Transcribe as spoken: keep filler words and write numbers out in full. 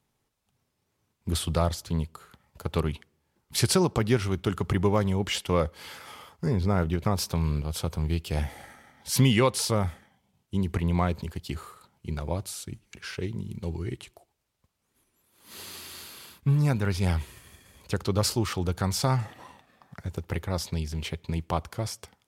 государственник, который всецело поддерживает только пребывание общества, ну, не знаю, в девятнадцатом-двадцатом веке, смеется и не принимает никаких инноваций, решений, новую этику. Нет, друзья, те, кто дослушал до конца этот прекрасный и замечательный подкаст,